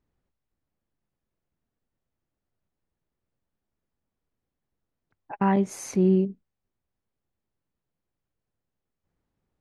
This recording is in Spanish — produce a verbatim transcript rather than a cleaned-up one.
Ay, sí.